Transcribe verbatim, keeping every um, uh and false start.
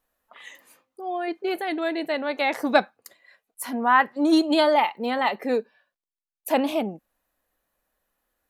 โอ๊ย ดีใจด้วย ดีใจด้วย แก คือแบบ ฉันว่านี่ เนี่ยแหละ เนี่ยแหละ คือฉันเห็น